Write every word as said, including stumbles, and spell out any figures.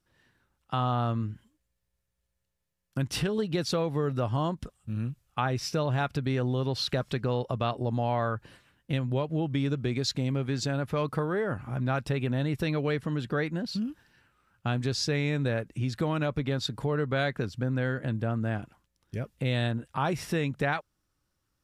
Um, until he gets over the hump, mm-hmm. I still have to be a little skeptical about Lamar in what will be the biggest game of his N F L career. I'm not taking anything away from his greatness. Mm-hmm. I'm just saying that he's going up against a quarterback that's been there and done that. Yep. And I think that